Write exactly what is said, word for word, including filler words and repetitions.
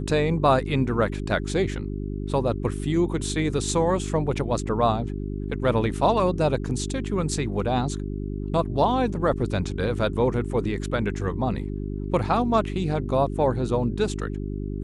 obtained by indirect taxation, so that but few could see the source from which it was derived, it readily followed that a constituency would ask, not why the representative had voted for the expenditure of money, but how much he had got for his own district,